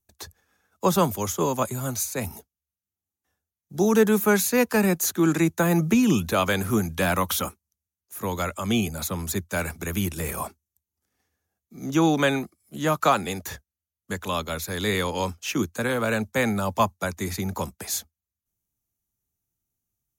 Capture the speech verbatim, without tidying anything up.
och som får sova i hans säng. Borde du för säkerhets skull rita en bild av en hund där också? Frågar Amina som sitter bredvid Leo. Jo, men jag kan inte, beklagar sig Leo och skjuter över en penna och papper till sin kompis.